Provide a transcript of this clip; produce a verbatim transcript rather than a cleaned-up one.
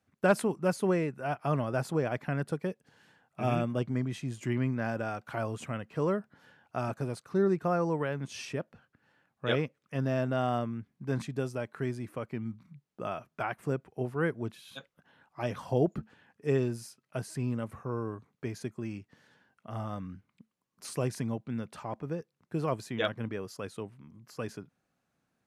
that's what that's the way I, I don't know. That's the way I kind of took it. Mm-hmm. Um, like maybe she's dreaming that uh, Kylo's trying to kill her because uh, that's clearly Kylo Ren's ship, right? Yep. And then um, then she does that crazy fucking uh, backflip over it, which yep. I hope is a scene of her basically um, slicing open the top of it, because obviously you're yep. not going to be able to slice over slice it